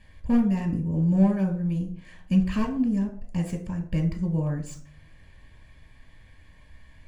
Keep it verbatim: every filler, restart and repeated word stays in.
Poor Mammy will mourn over me and cuddle me up as if I'd been to the wars.